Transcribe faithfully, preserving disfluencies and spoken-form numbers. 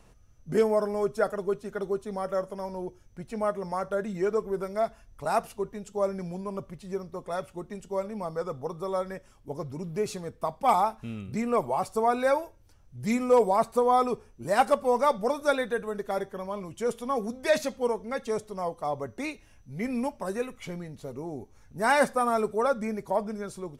భీమవరంలో వచ్చి అక్కడికి వచ్చి ఇక్కడికి వచ్చి మాట్లాడుతున్నావు, నువ్వు పిచ్చి మాటలు మాట్లాడి ఏదో ఒక విధంగా క్లాప్స్ కొట్టించుకోవాలని, ముందున్న పిచ్చి జనంతో క్లాప్స్ కొట్టించుకోవాలని మా మీద బురదలాలని ఒక దురుద్దేశమే తప్ప దీనిలో వాస్తవాలు లేవు. దీనిలో వాస్తవాలు లేకపోగా బురదలేటటువంటి కార్యక్రమాలు నువ్వు చేస్తున్నావు, ఉద్దేశపూర్వకంగా చేస్తున్నావు. కాబట్టి నిన్ను ప్రజలు క్షమించరు. న్యాయస్థానాలు కూడా దీన్ని కాగ్నిజెన్స్లోకి